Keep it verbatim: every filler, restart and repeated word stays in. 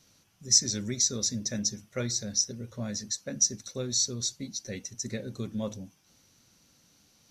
This is a resource-intensive process that requires expensive closed-source speech data to get a good model.